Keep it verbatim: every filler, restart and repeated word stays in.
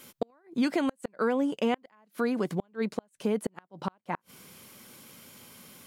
Or you can listen early and ad-free with Wondery Plus Kids and Apple Podcasts.